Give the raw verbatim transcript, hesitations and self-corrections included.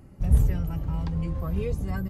That's still like all the Newport. Here's the other